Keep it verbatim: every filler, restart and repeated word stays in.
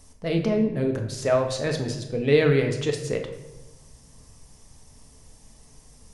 They don't know themselves, as Missus Valeria has just said.